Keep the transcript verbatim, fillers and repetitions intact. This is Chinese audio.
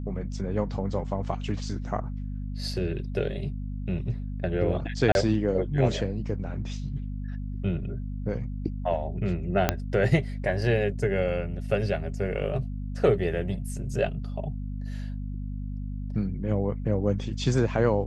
我们只能用同一种方法去治它。是，对，嗯，感觉我这也是一个目前一个难题。嗯，对，哦，嗯，那对，感谢这个分享的这个特别的例子，这样好。嗯，没有没有问题。其实还有